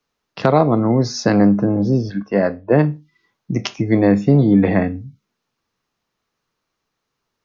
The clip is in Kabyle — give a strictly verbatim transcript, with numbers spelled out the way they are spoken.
Kraḍ n wussan n temsizzelt i iɛeddan deg tegnatin yelhan.